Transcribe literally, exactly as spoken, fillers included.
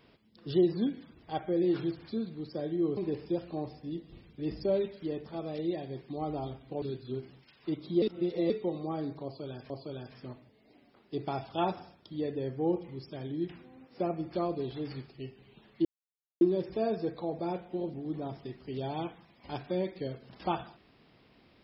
Jésus, appelé Justus, vous salue au nom des circoncis, les seuls qui aient travaillé avec moi dans le pont de Dieu, et qui aient pour moi une consolation. Épaphras, qui est des vôtres, vous salue, serviteur de Jésus-Christ. Il ne cesse de combattre pour vous dans ses prières, afin que, par